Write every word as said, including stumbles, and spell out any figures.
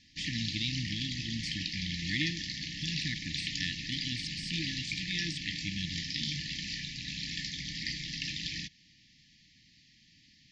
Interested in getting involved with Insert Community Radio? Contact us at b s c r studios at gmail dot com.